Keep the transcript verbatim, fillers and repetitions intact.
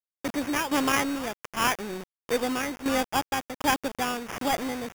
It does not remind me of cotton. It reminds me of up at the crack of dawn, sweating in the